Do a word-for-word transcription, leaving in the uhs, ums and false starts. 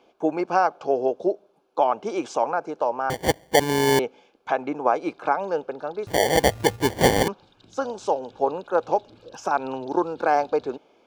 ภูมิภาคโทโฮคุก่อนที่อีกสองนาทีต่อมาจะมีแผ่นดินไหวอีกครั้งหนึ่งเป็นครั้งที่สองซึ่งส่งผลกระทบสั่นรุนแรงไปถึง